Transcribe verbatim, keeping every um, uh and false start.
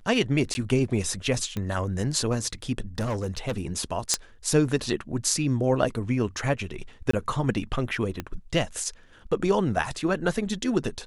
I admit you gave me a suggestion now and then so as to keep it dull and heavy in spots, so that it would seem more like a real tragedy than a comedy punctuated with deaths. But beyond that, you had nothing to do with it.